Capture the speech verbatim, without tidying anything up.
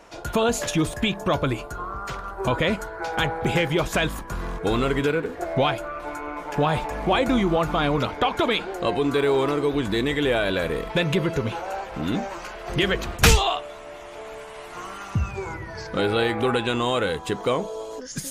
First, you speak properly, okay? And behave yourself. Owner किधर है? Why? Why? Why do you want my owner? Talk to me. अपन तेरे owner को कुछ देने के लिए आया रे. Then give it to me. Hmm? Give it. ऐसा एक दो डजन और है. चिपकाऊं?